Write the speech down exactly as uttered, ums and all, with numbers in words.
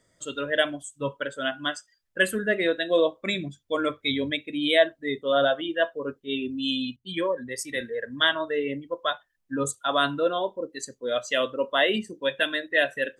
nosotros éramos dos personas más. Resulta que yo tengo dos primos con los que yo me crié de toda la vida porque mi tío, es decir, el hermano de mi papá, los abandonó porque se fue hacia otro país, supuestamente a hacer